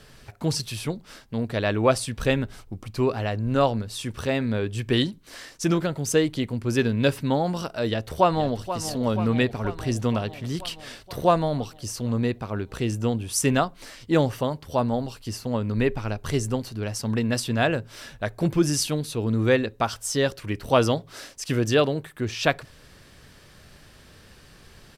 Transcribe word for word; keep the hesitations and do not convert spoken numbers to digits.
Constitution, donc à la loi suprême ou plutôt à la norme suprême du pays. C'est donc un conseil qui est composé de neuf membres. Il y a trois membres qui sont nommés par le président de la République, trois membres qui sont nommés par le président du Sénat et enfin trois membres qui sont nommés par la présidente de l'Assemblée nationale. La composition se renouvelle par tiers tous les trois ans, ce qui veut dire donc que chaque